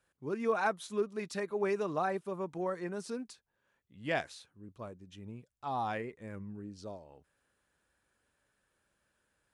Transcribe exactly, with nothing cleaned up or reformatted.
Will you absolutely take away the life of a poor innocent?" "Yes," replied the genie, "I am resolved."